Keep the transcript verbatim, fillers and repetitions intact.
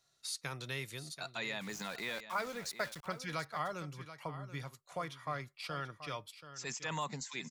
Scandinavians. Uh, I am, isn't it? Yeah. I would expect a country like Ireland would probably have quite high churn of jobs. So it's Denmark and Sweden.